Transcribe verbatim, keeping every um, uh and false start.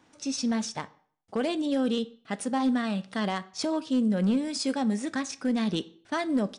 知しました。これにより、発売前から商品の入手が難しくなり、ファンの期